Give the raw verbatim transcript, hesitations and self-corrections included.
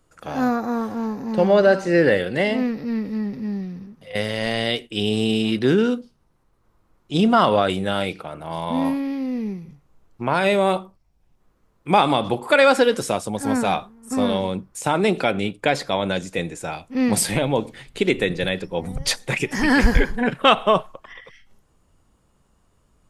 か。友達でだよね。えー、いる今はいないかな。前は、まあまあ僕から言わせるとさ、そもそもさ、そのさんねんかんにいっかいしか会わない時点でさ、もうそれはもう切れてんじゃないとか思っちゃったけどね。